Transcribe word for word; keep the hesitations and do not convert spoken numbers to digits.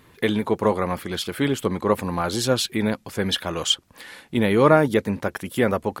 Ελληνικό πρόγραμμα, φίλες και φίλοι, στο μικρόφωνο μαζί σας είναι ο Θέμης Καλός. Είναι η ώρα για την τακτική ανταπόκριση